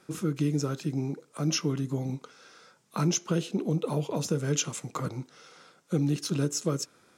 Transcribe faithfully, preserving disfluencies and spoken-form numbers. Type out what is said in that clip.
für gegenseitigen Anschuldigungen ansprechen und auch aus der Welt schaffen können. Nicht zuletzt, weil es